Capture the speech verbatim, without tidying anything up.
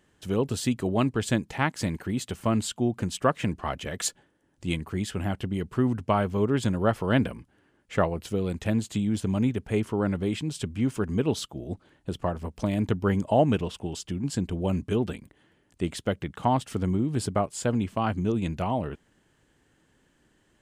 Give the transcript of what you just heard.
to seek a one percent tax increase to fund school construction projects. The increase would have to be approved by voters in a referendum. Charlottesville intends to use the money to pay for renovations to Buford Middle School as part of a plan to bring all middle school students into one building. The expected cost for the move is about seventy-five million dollars.